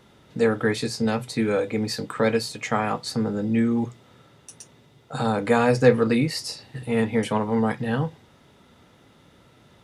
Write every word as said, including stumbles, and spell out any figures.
they were gracious enough to uh, give me some credits to try out some of the new uh, guys they've released, and here's one of them right now.